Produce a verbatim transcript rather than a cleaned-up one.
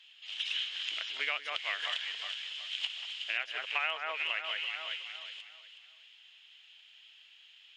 That's what we got so far. And that's what the pile's looking like.